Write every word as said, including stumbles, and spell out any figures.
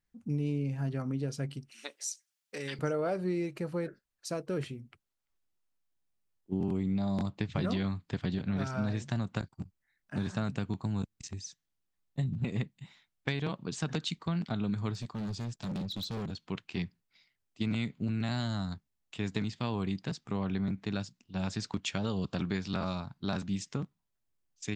ni Hayao Miyazaki. Es- Eh, pero voy a decir que fue Satoshi, Uy, no, te ¿no? falló, te falló. No eres, no eres Ay, tan otaku. No eres tan ay, otaku como dices. Pero Satoshi Kon a lo mejor sí conoces también sus obras porque tiene una que es de mis favoritas, probablemente las, la has escuchado o tal vez la, la has visto. Se